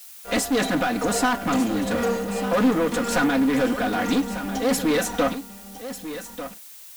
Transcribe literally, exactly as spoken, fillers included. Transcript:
SBS नेपालीको साथमा हुनुहुन्छ। अरु रोचक सामग्रीहरूका लागि एसबीएस डट एसबीएस डट